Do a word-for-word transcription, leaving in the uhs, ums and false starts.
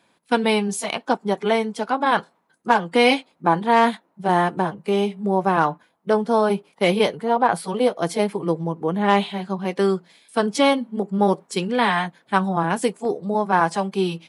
Phần mềm sẽ cập nhật lên cho các bạn bảng kê bán ra và bảng kê mua vào, đồng thời thể hiện các bạn số liệu ở trên phụ lục một bốn hai trên hai không hai tư. Phần trên mục một chính là hàng hóa dịch vụ mua vào trong kỳ